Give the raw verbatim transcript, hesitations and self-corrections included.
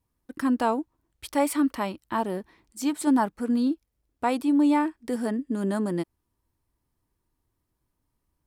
झारखन्डआव फिथाइ सामथाइ आरो जिब जुनारफोरनि बायदिमैया दोहोन नुनो मोनो।